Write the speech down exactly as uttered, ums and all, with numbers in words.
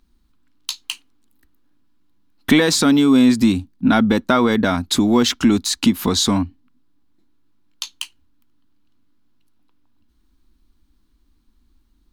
Clear sunny Wednesday na better weather to wash clothes keep for sun.